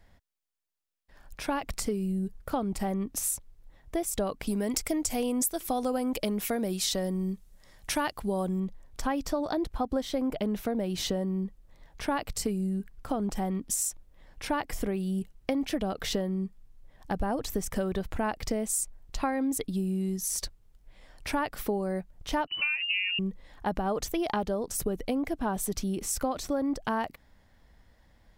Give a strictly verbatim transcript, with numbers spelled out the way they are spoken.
Track two. Contents. This document contains the following information. Track one. Title and publishing information. Track two. Contents. Track three. Introduction. About this code of practice. Terms used. Track four. Chapter one. About the Adults with Incapacity Scotland Act.